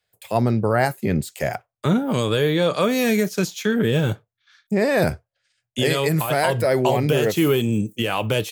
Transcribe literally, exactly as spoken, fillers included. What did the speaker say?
Tommen Baratheon's cat. Oh, there you go. Oh, yeah, I guess that's true. Yeah. Yeah. You know, in fact, I'll, I wonder. I'll bet if, you in. Yeah, I'll bet